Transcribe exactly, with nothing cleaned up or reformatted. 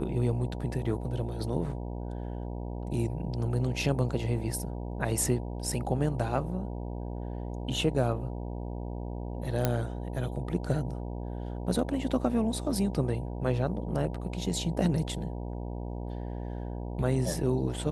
eu ia muito pro interior quando era mais novo. E não, não tinha banca de revista. Aí você, você encomendava e chegava. Era, era complicado. Mas eu aprendi a tocar violão sozinho também. Mas já no, na época que já existia internet, né? Mas eu só